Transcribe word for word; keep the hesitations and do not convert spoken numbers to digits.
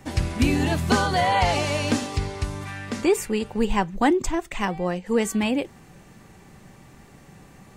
Beautiful day. This week we have one tough cowboy who has made it